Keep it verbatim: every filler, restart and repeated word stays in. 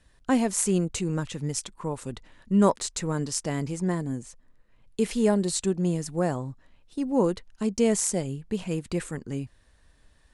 I have seen too much of Mister Crawford not to understand his manners. If he understood me as well, he would, I dare say, behave differently.